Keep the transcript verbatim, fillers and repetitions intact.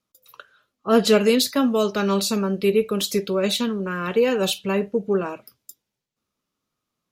Els jardins que envolten el cementiri constitueixen una àrea d'esplai popular.